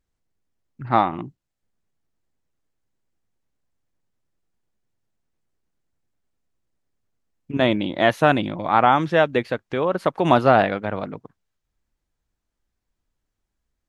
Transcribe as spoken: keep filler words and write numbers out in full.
हाँ। नहीं नहीं, ऐसा नहीं हो, आराम से आप देख सकते हो और सबको मजा आएगा घर वालों को।